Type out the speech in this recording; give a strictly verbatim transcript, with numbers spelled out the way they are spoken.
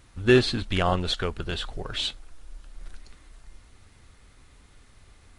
This is beyond the scope of this course.